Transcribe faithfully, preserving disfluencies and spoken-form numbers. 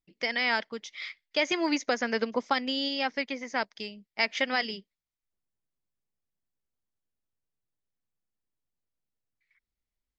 देखते ना यार कुछ। कैसी मूवीज पसंद है तुमको, फनी या फिर किस हिसाब की? एक्शन वाली?